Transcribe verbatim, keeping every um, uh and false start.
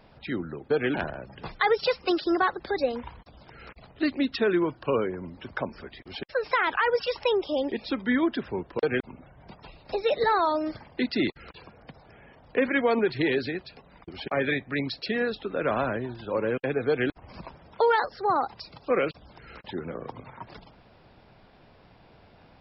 You look very sad. I was just thinking about the pudding. Let me tell you a poem to comfort you. It wasn't sad. I was just thinking. It's a beautiful poem. Is it long? It is. Everyone that hears it, either it brings tears to their eyes, or else a very... Or else what? Or else, you know...